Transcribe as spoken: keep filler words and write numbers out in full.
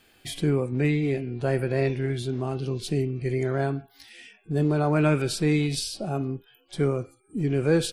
Two of me and David Andrews and my little team getting around. And then when I went overseas um, to a university,